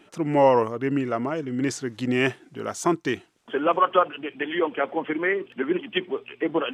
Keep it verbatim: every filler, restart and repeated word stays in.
Mort Rémi Lama est le ministre guinéen de la Santé. C'est le laboratoire de, de, de Lyon qui a confirmé le virus du type Ebola.